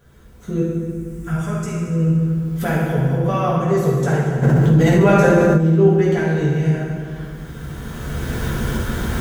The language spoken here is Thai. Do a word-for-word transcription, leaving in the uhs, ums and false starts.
คือเอาเข้าจริงแฟนผมเขาก็ไม่ได้สนใจผมถึงแม้ว่าจะมีลูกด้วยกันอะไรเงี้ย